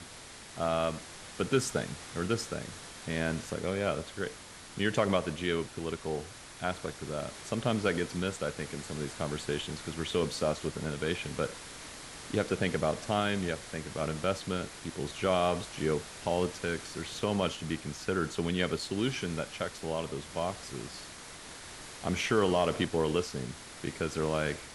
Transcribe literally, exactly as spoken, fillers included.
uh, but this thing or this thing. And it's like, oh yeah, that's great. And you're talking about the geopolitical aspect of that. Sometimes that gets missed, I think, in some of these conversations because we're so obsessed with an innovation. But you have to think about time, you have to think about investment, people's jobs, geopolitics. There's so much to be considered. So when you have a solution that checks a lot of those boxes, I'm sure a lot of people are listening because they're like,